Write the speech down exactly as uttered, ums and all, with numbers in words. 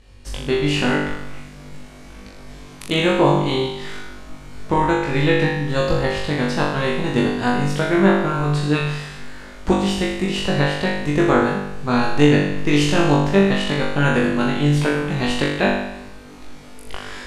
Baby Shark. এইরকম এই product related যত হ্যাশট্যাগ আছে আপনারা এখানে দেবেন। আর ইনস্টাগ্রামে আপনারা হচ্ছে যে পঁচিশ থেকে তিরিশটা হ্যাশট্যাগ দিতে পারবেন বা দেবেন, তিরিশটার মধ্যে হ্যাশট্যাগ আপনারা দেবেন, মানে ইনস্টাগ্রামে হ্যাশট্যাগটা